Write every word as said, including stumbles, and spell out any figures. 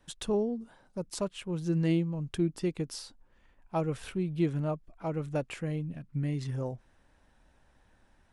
was told that such was the name on two tickets out of three given up out of that train at Maze Hill.